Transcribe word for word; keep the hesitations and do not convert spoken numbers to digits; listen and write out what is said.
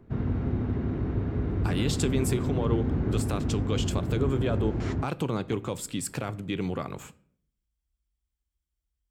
A jeszcze więcej humoru dostarczył gość czwartego wywiadu Artur Napiórkowski z Craft Beer Muranów.